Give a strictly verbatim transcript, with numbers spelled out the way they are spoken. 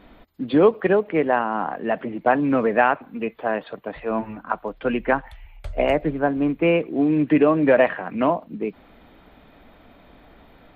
Yo creo que la, la principal novedad de esta exhortación apostólica es principalmente un tirón de orejas, ¿no? De